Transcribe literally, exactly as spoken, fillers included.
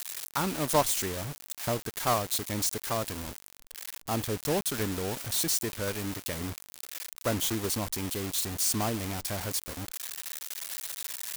Anne of Austria held the cards against the cardinal, and her daughter-in-law assisted her in the game when she was not engaged in smiling at her husband.